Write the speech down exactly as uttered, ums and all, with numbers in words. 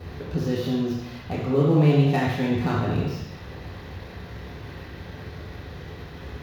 positions at global manufacturing companies.